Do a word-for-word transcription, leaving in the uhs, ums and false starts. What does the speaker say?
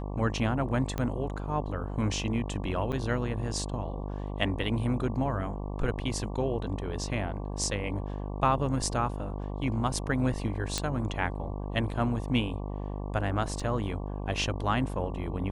Morgiana went to an old cobbler whom she knew to be always early at his stall, and bidding him good morrow, put a piece of gold into his hand, saying, "Baba Mustapha, you must bring with you your sewing tackle, and come with me. But I must tell you, I shall blindfold you when you